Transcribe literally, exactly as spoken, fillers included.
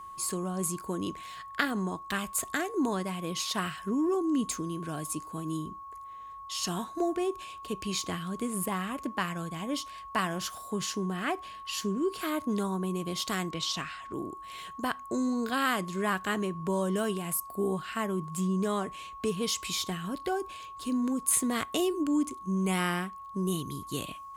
رو راضی کنیم، اما قطعاً مادر شهرو رو میتونیم راضی کنیم. شاه موبد که پیشنهاد زرد برادرش براش خوش اومد، شروع کرد نامه نوشتن به شهرو و اونقدر رقم بالایی از گوهر و دینار بهش پیشنهاد داد که مطمئن بود نه نمیگه.